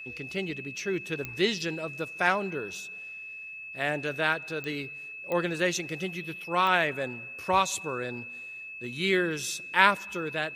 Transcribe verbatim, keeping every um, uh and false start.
and continue to be true to the vision of the founders, and uh, that uh, the organization continued to thrive and prosper in the years after that